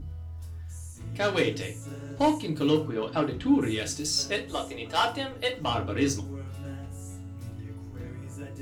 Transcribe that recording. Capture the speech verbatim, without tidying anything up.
Cavete. Hoc in colloquio audituri estis, et latinitatem et barbarismo.